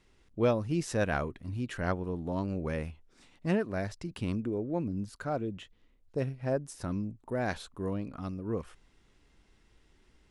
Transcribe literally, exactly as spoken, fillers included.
Well, he set out, and he travelled a long way, and at last he came to a woman's cottage that had some grass growing on the roof.